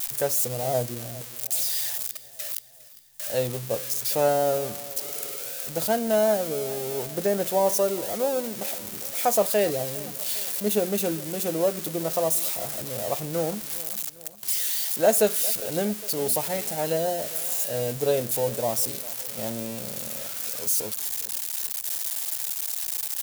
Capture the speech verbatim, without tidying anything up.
كاستمر عادي يعني. اي بالضبط. ف دخلنا وبدينا نتواصل، عموما حصل خير يعني. مش مش مش الوقت وقلنا خلاص يعني راح ننوم. للأسف نمت وصحيت على دريل فوق راسي يعني.